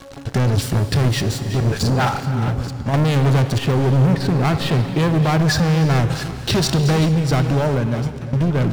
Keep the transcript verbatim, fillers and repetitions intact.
That is flirtatious. It was not. My man was at the show with me. I'd shake everybody's hand. I kiss the babies. I do all that now. I do that.